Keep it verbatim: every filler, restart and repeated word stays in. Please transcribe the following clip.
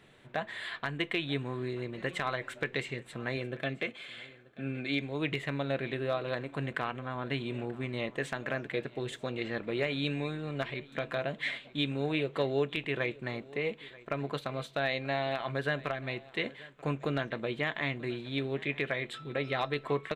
అందుకే ఈ మూవీ మీద చాలా ఎక్స్పెక్టేషన్స్ ఉన్నాయి. ఎందుకంటే ఈ మూవీ డిసెంబర్లో రిలీజ్ కావాలి, కానీ కొన్ని కారణాల వల్ల ఈ మూవీని అయితే సంక్రాంతికి అయితే పోస్ట్పోన్ చేశారు భయ్య. ఈ మూవీ ఉన్న హైప్ ప్రకారం ఈ మూవీ యొక్క ఓటీటీ రైట్ని అయితే ప్రముఖ సంస్థ అయిన అమెజాన్ ప్రైమ్ అయితే కొనుక్కుందంట భయ్య. అండ్ ఈ ఓటీటీ రైట్స్ కూడా యాభై కోట్ల